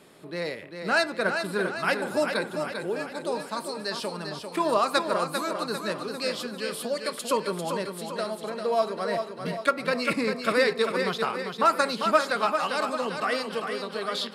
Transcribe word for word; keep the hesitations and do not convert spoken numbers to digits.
で内部から崩れる内部崩壊というのはこういうことを指すんでしょうね。もう今日は朝からずっとですね、文藝春秋総局長というもうね、ツイッターのトレンドワードがね、ビッカビカに輝いておりました。まさに火柱が上がるほどの大炎上という例えがしっ